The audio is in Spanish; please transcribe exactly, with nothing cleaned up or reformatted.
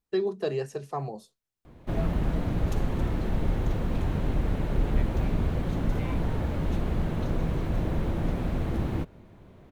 ¿Te gustaría ser famoso?